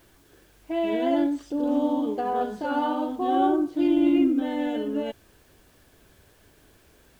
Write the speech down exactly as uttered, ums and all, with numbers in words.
Häststolta saugons himmel.